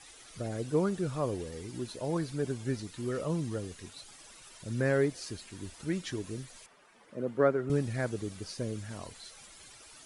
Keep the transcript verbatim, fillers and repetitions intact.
By going to Holloway, which always meant a visit to her own relatives, a married sister with three children, and a brother who inhabited the same house.